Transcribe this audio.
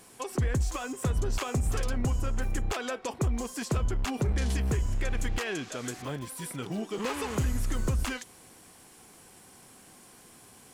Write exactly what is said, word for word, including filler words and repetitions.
Wie ein Schwanz, als mein Schwanz. Deine Mutter wird geballert, doch man muss sich dafür buchen, denn sie fickt gerne für Geld. Damit meine ich, sie ist ne Hure. Was auf Linksgym passiert,